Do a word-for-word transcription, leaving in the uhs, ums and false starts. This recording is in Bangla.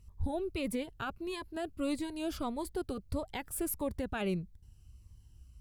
হোম পেজে আপনি আপনার প্রয়োজনীয় সমস্ত তথ্য অ্যাক্সেস করতে পারেন।